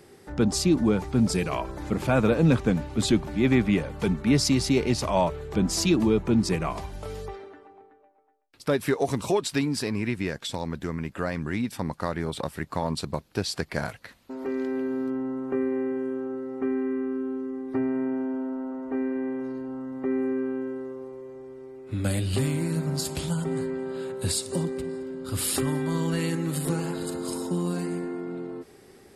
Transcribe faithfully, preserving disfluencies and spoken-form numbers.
punt co punt za. Vir verdere inligting besoek w w w punt b c c s a punt co punt za. Tyd vir oggendgodsdiens en hierdie week saam met Dominee Graham Reed van Makarios Afrikaanse Baptiste Kerk. My lewensplan is opgevrommel en weggegooi.